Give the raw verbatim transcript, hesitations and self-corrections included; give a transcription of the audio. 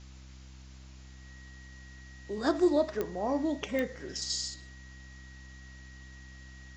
Level up your Marvel characters.